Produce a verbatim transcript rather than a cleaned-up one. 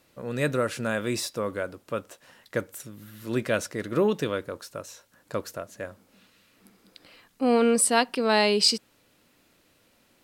un iedrošināja visu to gadu, pat, kad likās, ka ir grūti vai kaut kas tāds, kaut kas tāds, jā. Un saki, vai šis